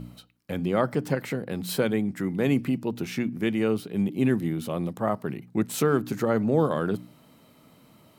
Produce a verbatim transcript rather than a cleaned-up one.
and the architecture and setting drew many people to shoot videos and interviews on the property, which served to drive more artists